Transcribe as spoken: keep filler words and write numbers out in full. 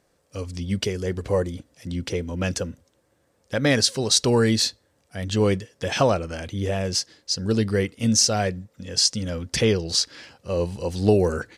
of the U K Labour Party and U K momentum. That man is full of stories. I enjoyed the hell out of that. He has some really great inside, you know, tales of, of lore